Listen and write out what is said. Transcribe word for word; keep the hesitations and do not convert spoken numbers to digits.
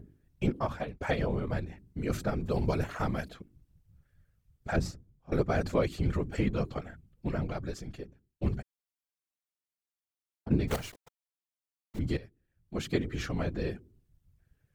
این آخرین پیام منه. میفتم دنبال همتون. پس حالا باید وایکینگ رو پیدا کنن. اونم قبل از این که اون پیدا نگاش میگه مشکلی پیش اومده.